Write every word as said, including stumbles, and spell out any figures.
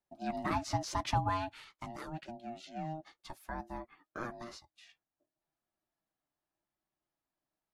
the amounts in such a way that now we can use you to further our message.